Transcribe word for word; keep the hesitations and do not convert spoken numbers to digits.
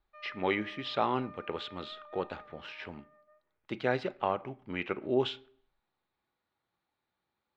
چھِ مایوٗسی سان بٔٹوَس منٛز کوتاہ پونٛسہٕ چھُم تِکیٛازِ آٹوٗک میٖٹر اوس